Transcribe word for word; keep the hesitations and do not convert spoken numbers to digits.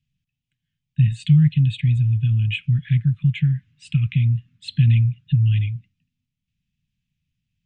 The historic industries of the village were agriculture, stocking, spinning, and mining.